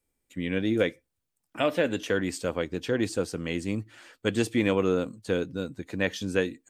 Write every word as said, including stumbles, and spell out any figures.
community. Like outside the charity stuff, like the charity stuff's amazing, but just being able to, to the, the connections that